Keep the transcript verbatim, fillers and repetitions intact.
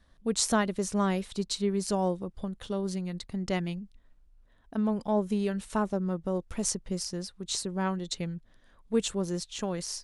Which side of his life did she resolve upon closing and condemning? Among all the unfathomable precipices which surrounded him, which was his choice?